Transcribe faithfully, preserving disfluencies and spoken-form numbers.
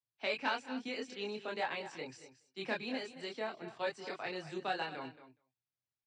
Hey Carsten, hier ist Rini von der eins Links. Die Kabine ist sicher und freut sich auf eine super Landung.